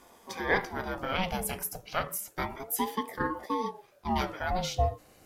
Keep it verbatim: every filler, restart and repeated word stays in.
Third war dabei der sechste Platz beim Pazifik Grand Prix im japanischen